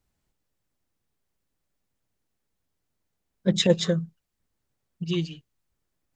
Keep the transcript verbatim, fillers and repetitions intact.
अच्छा अच्छा। जी जी।